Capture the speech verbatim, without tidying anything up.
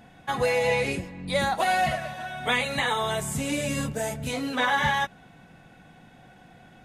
Way, yeah. Way. Right now I see you back in my